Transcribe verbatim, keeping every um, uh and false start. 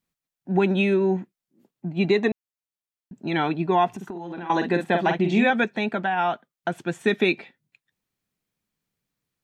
when you you did the, you know, you go off to school and all that good stuff, like, did you ever think about a specific